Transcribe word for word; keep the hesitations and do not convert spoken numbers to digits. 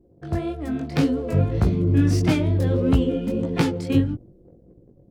Clinging to instead of me to